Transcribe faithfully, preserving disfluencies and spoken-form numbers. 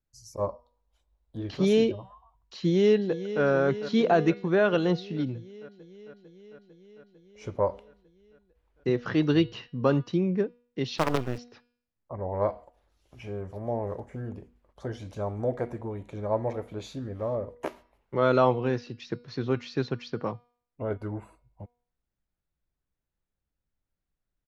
C'est ça. Il est Qui classique, hein. est, qui est, l- euh, qui a découvert l'insuline? Je sais pas. C'est Frédéric Banting et Charles Vest. Alors là, j'ai vraiment euh, aucune idée. C'est pour ça que j'ai dit un non catégorique. Généralement, je réfléchis, mais là, Ouais, là, en vrai, si tu sais, pas- c'est soit tu sais, soit tu sais pas. euh, ouais, de ouf.